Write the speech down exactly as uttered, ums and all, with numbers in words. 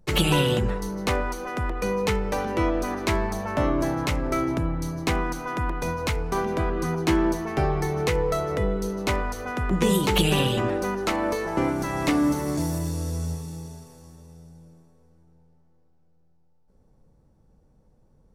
Game. B game.